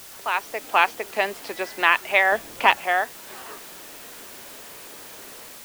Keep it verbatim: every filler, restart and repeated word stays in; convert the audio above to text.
Plastic, plastic tends to just mat hair, cat hair.